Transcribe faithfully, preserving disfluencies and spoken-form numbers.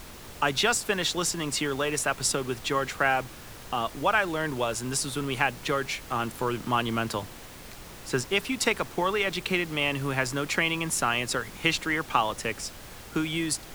I just finished listening to your latest episode with George Hrab. Uh, what I learned was, and this was when we had George on for Monumental, says if you take a poorly educated man who has no training in science or history or politics, who used